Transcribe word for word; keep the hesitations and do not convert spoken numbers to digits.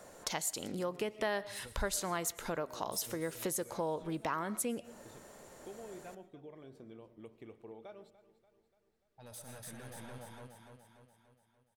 testing. You'll get the personalized protocols for your physical rebalancing.